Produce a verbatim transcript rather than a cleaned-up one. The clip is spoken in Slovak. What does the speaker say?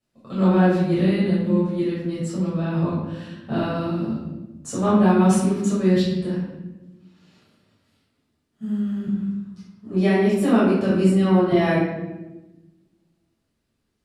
nové víry nebo víry v něco nového. Co vám dává sílu, v co věříte? Hmm. Ja nechcem, aby to vyznelo nejak